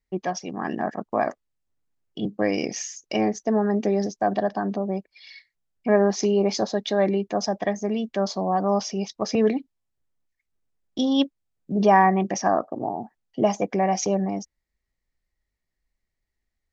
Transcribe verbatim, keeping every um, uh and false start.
si mal no recuerdo. Y pues en este momento ellos están tratando de reducir esos ocho delitos a tres delitos o a dos si es posible. Y ya han empezado como las declaraciones